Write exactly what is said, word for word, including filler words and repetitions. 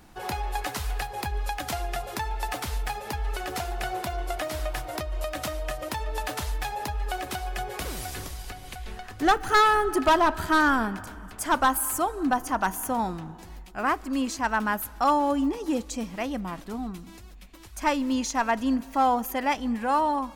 لبخند با لبخند، تبسم با تبسم، رد می شوم از آینه چهره مردم. طی می شود این فاصله این راه،